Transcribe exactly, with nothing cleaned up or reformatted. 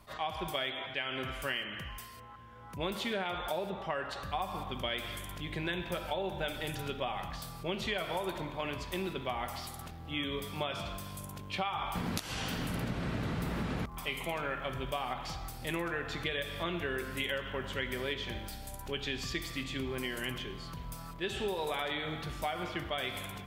off the bike down to the frame. Once you have all the parts off of the bike, you can then put all of them into the box. Once you have all the components into the box, you must chop a corner of the box in order to get it under the airport's regulations, which is sixty-two linear inches. This will allow you to fly with your bike